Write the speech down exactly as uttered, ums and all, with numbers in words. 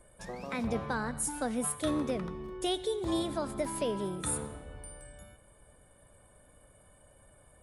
and departs for his kingdom, taking leave of the fairies.